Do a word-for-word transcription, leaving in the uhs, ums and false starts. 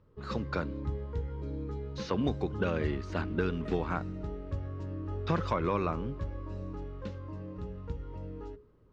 không cần. Sống một cuộc đời giản đơn vô hạn, thoát khỏi lo lắng,